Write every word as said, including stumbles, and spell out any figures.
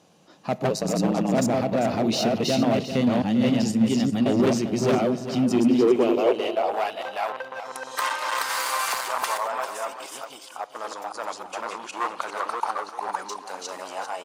Hapo sasa advance baada ya ushirikiano wa Kenya na nchi zingine maana huwezi kusahau jinsi ulivyowekwa na wale wale lao. Hapo nazungumza na mchumi mkuu mkazi wa Tanzania.